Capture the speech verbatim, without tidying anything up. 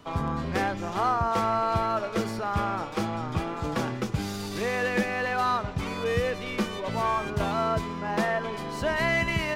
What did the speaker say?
At the heart of the sun, really, really wanna be with you. I wanna love you madly, Saint